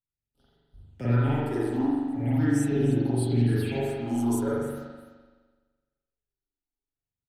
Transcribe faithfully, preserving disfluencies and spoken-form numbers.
Par la même occasion, une nouvelle série de consolidations fut mise en service.